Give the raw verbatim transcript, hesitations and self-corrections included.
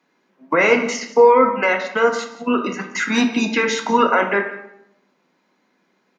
Waynesford National School is a three-teacher school under